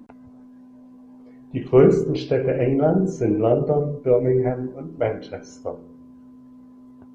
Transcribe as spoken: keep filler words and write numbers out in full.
Die größten Städte Englands sind London, Birmingham und Manchester.